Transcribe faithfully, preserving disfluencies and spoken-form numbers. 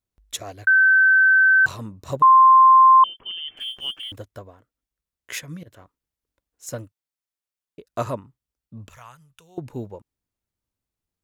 चालक! अहं भवते दत्तवान्, क्षम्यताम्। सङ्केतस्थले अहं भ्रान्तोऽभूवम्।